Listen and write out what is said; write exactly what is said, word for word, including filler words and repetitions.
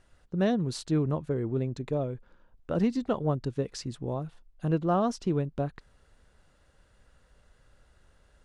The man was still not very willing to go, but he did not want to vex his wife, and at last he went back